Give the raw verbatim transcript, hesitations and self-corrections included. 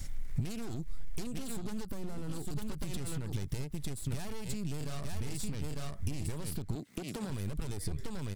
మీరు ఇంట్లో సుగంధ తైలాలను ఉత్పత్తి చేస్తున్నట్లయితే గ్యారేజీ లేదా బేస్మెంట్ ఈ వ్యవస్థకు ఉత్తమమైన ప్రదేశం. ఉత్తమమైన